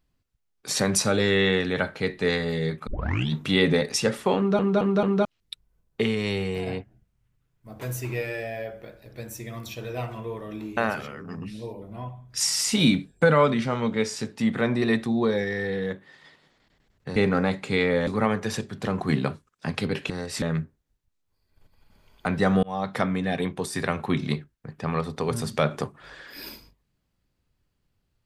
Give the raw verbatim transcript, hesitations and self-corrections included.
Senza le, le racchette il piede si affonda Eh, e ma pensi che, pe- pensi che non ce le danno loro lì? Cioè, ce le ehm, danno loro, no? sì, però diciamo che se ti prendi le tue, eh, non è che sicuramente sei più tranquillo, anche perché sì, andiamo a camminare in posti tranquilli, mettiamolo sotto questo Mm. aspetto.